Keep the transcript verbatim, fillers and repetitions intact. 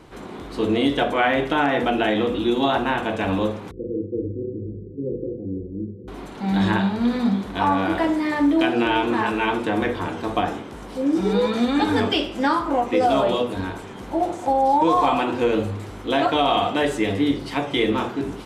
ส่วนนี้จะไว้ใต้บันไดรถหรือว่าหน้ากระจังรถจะเป็นส่วนที่เพื่อป้องกันน้ำนะฮะกันน้ำด้วยกันน้ำน้ำจะไม่ผ่านเข้าไปก็คือติดนอกรถเลยติดนอกรถนะฮะเพื่อความบันเทิงและก็ได้เสียงที่ชัดเจนมากขึ้น